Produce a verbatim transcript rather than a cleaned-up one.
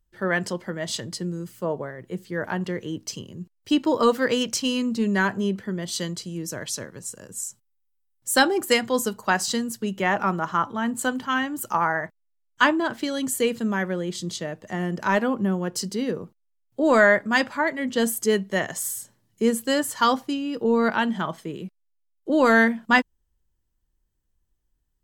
parental permission to move forward if you're under eighteen. People over eighteen do not need permission to use our services. Some examples of questions we get on the hotline sometimes are, I'm not feeling safe in my relationship and I don't know what to do. Or, my partner just did this. Is this healthy or unhealthy? Or, my